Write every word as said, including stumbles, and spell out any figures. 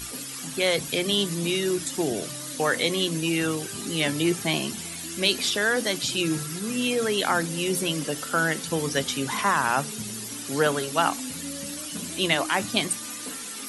get any new tool or any new, you know, new thing, make sure that you really are using the current tools that you have really well. You know, I can't